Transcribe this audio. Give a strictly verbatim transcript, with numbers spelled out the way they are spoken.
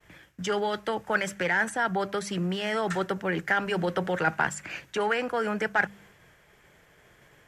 Yo voto con esperanza, voto sin miedo, voto por el cambio, voto por la paz. Yo vengo de un departamento